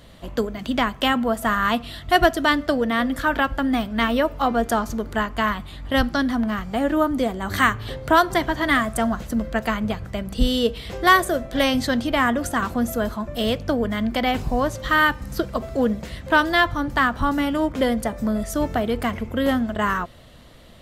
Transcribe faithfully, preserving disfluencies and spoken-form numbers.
ตู่นันทิดาแก้วบัวซ้ายโดยปัจจุบันตู่นั้นเข้ารับตำแหน่งนายกอบจ.สมุทรปราการเริ่มต้นทำงานได้ร่วมเดือนแล้วค่ะพร้อมใจพัฒนาจังหวัดสมุทรปราการอย่างเต็มที่ล่าสุดเพลงชนธิดาลูกสาวคนสวยของเอตู่นั้นก็ได้โพสต์ภาพสุดอบอุ่นพร้อมหน้าพร้อมตาพ่อแม่ลูกเดินจับมือสู้ไปด้วยกันทุกเรื่องราว